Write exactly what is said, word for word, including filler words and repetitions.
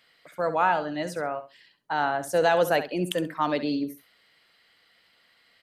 for a while in Israel. Uh, so that was like instant comedy.